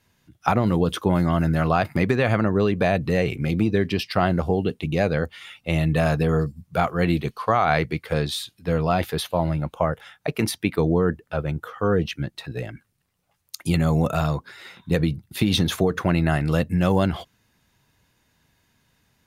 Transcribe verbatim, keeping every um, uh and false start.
I don't know what's going on in their life. Maybe they're having a really bad day. Maybe they're just trying to hold it together, and uh, they're about ready to cry because their life is falling apart. I can speak a word of encouragement to them. You know, uh, Debbie, Ephesians four twenty-nine, let no one